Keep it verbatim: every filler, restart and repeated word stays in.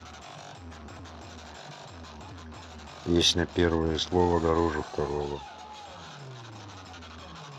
Песня «Первое слово дороже второго».